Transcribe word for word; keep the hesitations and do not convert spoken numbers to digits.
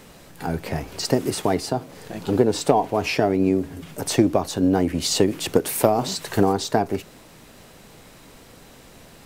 Okay, step this way, sir. Thank you. I'm going to start by showing you a two-button navy suit, but first, can I establish